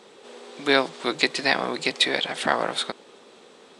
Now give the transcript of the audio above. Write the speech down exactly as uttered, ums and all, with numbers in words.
We'll, we'll get to that when we get to it. I forgot what I was going to